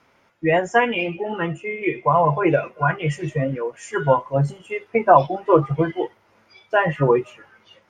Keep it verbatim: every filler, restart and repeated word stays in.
原三林宫门区域管委会的管理事权由世博核心区配套工作指挥部暂时维持。